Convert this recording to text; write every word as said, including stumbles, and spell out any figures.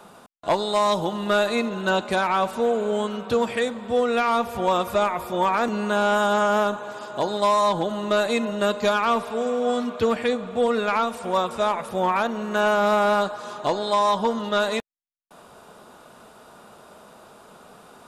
اللهم إنك عفو تحب العفو فاعف عنا اللهم إنك عفو تحب العفو فاعف عنا اللهم